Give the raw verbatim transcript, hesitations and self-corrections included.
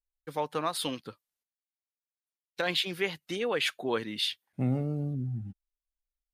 voltando ao assunto. Então a gente inverteu as cores. Hum.